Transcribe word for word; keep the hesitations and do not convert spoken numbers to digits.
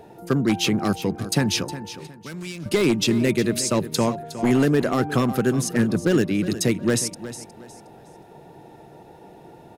from reaching our full potential. When we engage in negative self-talk, we limit our confidence and ability to take risks